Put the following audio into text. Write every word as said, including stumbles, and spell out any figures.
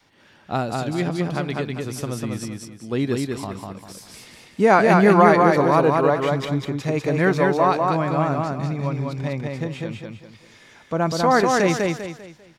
Uh, so do we have some time to get into some of these latest conflicts? Yeah, yeah, and you're and right. You're right. There's a lot of directions, directions we could take, and there's, and there's a lot going on to anyone who's paying attention. attention. But I'm, but sorry, I'm sorry to say, say